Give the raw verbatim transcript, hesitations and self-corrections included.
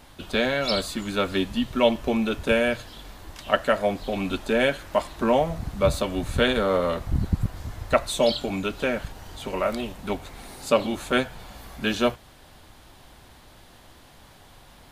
de terre. Si vous avez dix plants de pommes de terre à quarante pommes de terre par plant, ben ça vous fait euh, quatre cents pommes de terre sur l'année. Donc ça vous fait déjà